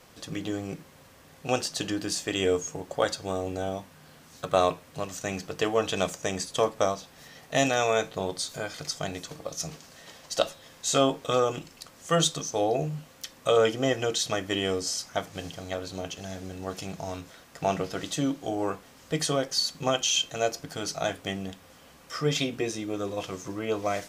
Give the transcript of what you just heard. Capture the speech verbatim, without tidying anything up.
to be doing wanted to do this video for quite a while now about a lot of things, but there weren't enough things to talk about, and now I thought uh, let's finally talk about some stuff. So um, first of all, uh, you may have noticed my videos haven't been coming out as much, and I haven't been working on Commodore thirty-two or PixelX much, and that's because I've been pretty busy with a lot of real life